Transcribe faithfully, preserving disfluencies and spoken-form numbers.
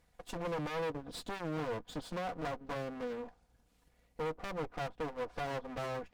So when I mounted it, it still works. It's not like brand new. It would probably cost over a thousand dollars